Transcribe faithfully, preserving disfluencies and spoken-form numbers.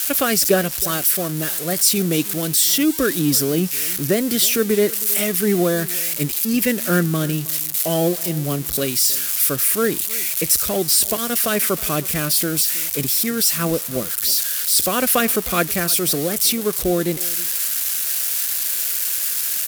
Spotify's got a platform that lets you make one super easily, then distribute it everywhere, and even earn money all in one place for free. It's called Spotify for Podcasters, and here's how it works. Spotify for Podcasters lets you record an